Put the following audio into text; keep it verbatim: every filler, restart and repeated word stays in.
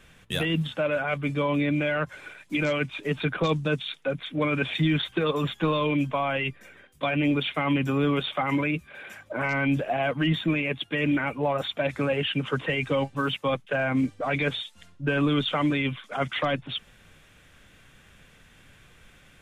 yeah. bids that have been going in there. You know, it's it's a club that's that's one of the few still still owned by by an English family, the Lewis family. And uh, recently it's been a lot of speculation for takeovers, but um, I guess the Lewis family have, have tried to